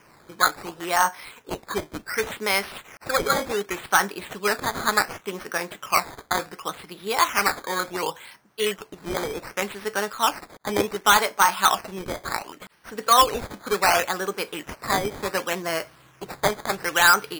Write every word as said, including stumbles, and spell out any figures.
once a year. It could be Christmas. So what you want to do with this fund is to work out how much things are going to cost over the course of a year, how much all of your big yearly expenses are going to cost, and then divide it by how often you get paid. So the goal is to put away a little bit each pay so that when the expense comes around each